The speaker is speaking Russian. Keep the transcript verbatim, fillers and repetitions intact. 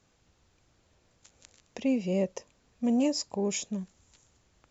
привет мне скучно